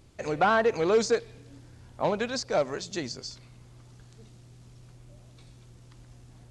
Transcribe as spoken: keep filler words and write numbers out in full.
and we bind it and we loose it, only to discover it's Jesus.